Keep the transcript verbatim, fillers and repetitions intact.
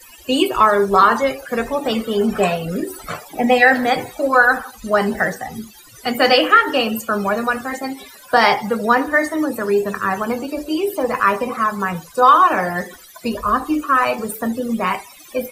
These are logic, critical thinking games, and they are meant for one person. And so they have games for more than one person, but the one person was the reason I wanted to get these, so that I could have my daughter be occupied with something that is